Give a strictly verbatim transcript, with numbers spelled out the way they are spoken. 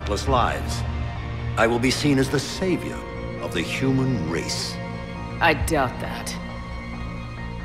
lives. I will be seen as the savior of the human race. I doubt that.